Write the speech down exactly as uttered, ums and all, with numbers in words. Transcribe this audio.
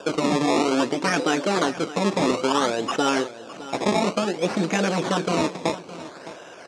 With the cat back on, I put some point forward, so I think this is going to be something